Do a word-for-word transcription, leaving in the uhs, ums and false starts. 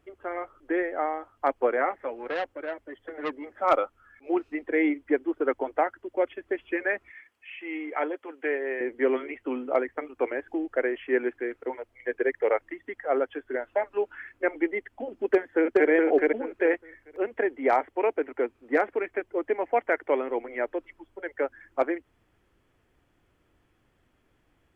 de a apărea sau reapărea pe scenele din țară. Mulți dintre ei pierduseră contactul cu aceste scene și alături de violonistul Alexandru Tomescu, care și el este împreună cu mine director artistic al acestui ansamblu, ne-am gândit cum putem să creăm o punte între diaspora, pentru că diaspora este o temă foarte actuală în România. Tot timpul spunem că avem